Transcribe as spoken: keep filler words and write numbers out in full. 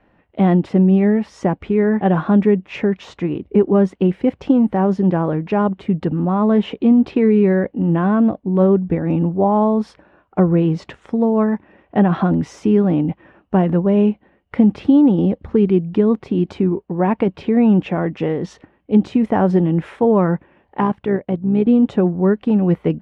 And Tamir Sapir at one hundred Church Street. It was a fifteen thousand dollars job to demolish interior non-load-bearing walls, a raised floor, and a hung ceiling. By the way, Contini pleaded guilty to racketeering charges in two thousand four after admitting to working with the